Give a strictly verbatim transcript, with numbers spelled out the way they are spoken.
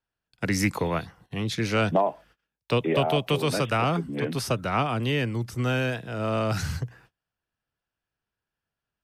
rizikové. Čiže no, to, to, to, to, toto, sa dá, toto sa dá a nie je nutné uh,